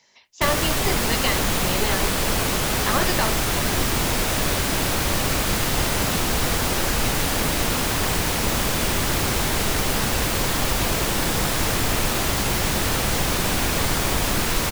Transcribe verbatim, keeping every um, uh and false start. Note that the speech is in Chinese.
相信自己的感觉那样子，然后就导致